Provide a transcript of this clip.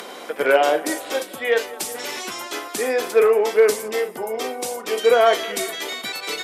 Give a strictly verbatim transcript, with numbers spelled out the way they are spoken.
Отравится сосед, и с другом не будет драки.